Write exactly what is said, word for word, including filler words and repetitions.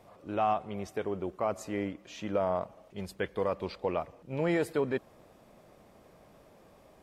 la Ministerul Educației și la Inspectoratul Școlar. Nu este o decizie